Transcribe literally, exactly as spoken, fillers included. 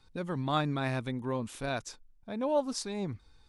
Never mind my having grown fat. I know all the same.